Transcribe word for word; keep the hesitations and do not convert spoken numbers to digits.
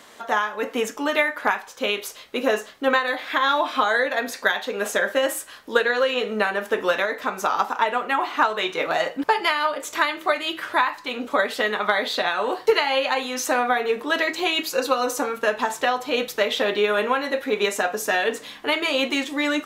that with these glitter craft tapes, because no matter how hard I'm scratching the surface, literally none of the glitter comes off. I don't know how they do it. But now it's time for the crafting portion of our show. Today I used some of our new glitter tapes as well as some of the pastel tapes that I showed you in one of the previous episodes, and I made these really